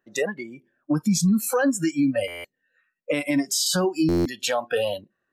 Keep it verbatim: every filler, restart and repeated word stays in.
identity with these new friends that you made. And, and it's so easy to jump in